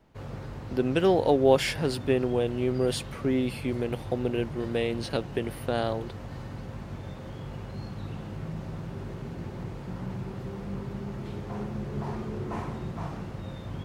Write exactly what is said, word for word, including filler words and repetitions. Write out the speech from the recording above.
The Middle Awash has been where numerous pre-human hominid remains have been found.